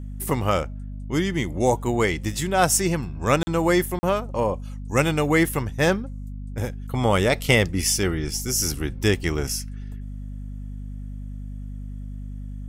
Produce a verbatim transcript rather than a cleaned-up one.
from her. What do you mean walk away? Did you not see him running away from her or running away from him? Come on, y'all can't be serious. This is ridiculous.